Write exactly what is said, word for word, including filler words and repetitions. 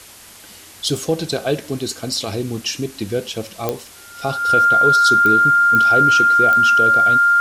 So forderte Altbundeskanzler Helmut Schmidt die Wirtschaft auf, Fachkräfte auszubilden und heimische Quereinsteiger einzustellen.